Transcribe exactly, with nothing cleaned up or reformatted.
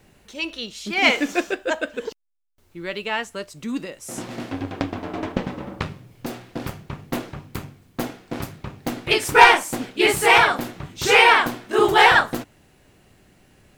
Kinky shit. You ready, guys? Let's do this. Express yourself. Share the wealth.